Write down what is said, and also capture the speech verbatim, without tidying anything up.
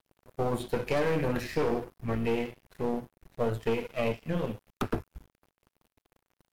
hosts the Gary Knowles Show Monday through Thursday at noon.